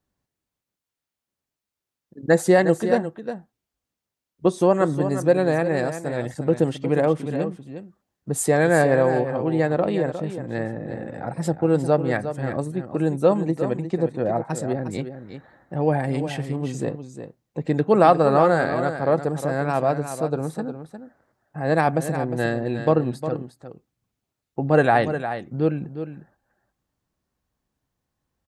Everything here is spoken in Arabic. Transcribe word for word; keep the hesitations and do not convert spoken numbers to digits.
الناس يعني الناس يعني وكده؟ وكده؟ بُص، هو أنا بُص، هو أنا بالنسبة لي أنا بالنسبة لي يعني أنا أصلًا يعني يعني أصلًا خبرتي يعني مش كبيرة خبرتي أوي مش في كبيرة أوي في الgym، الgym، بس يعني بس أنا يعني لو أنا هاقول لو يعني هاقول رأيي، أنا يعني شايف رأيي أنا إن شايف إن على حسب على كل حسب نظام كل يعني، نظام فاهم يعني، قصدي؟ فاهم كل قصدي؟ نظام كل ليه نظام تمارين ليه كده تمارين بتبقى على كده حسب بتبقى على يعني إيه، حسب يعني إيه، هو هو هيمشي في يومه هيمشي في يومه إزاي. إزاي. لكن لكل لكن عضلة لكل لو عضلة أنا لو أنا أنا أنا قررت مثلًا قررت ألعب مثلًا عضلة ألعب عضلة الصدر مثلًا، الصدر مثلًا، هنلعب مثلًا هنلعب مثلًا البار البار المستوي المستوي والبار والبار العالي، العالي، دول دول